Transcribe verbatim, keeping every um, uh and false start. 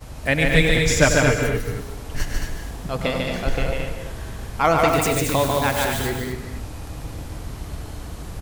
Anything except food. Okay, okay. I don't think it's even called actually grapefruit.